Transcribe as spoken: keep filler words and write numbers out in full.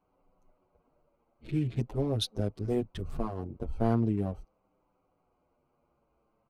He it was that led to found the family of